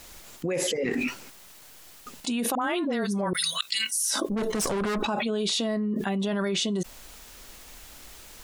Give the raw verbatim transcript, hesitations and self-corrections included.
with it. Do you find there's more reluctance with this older population and generation to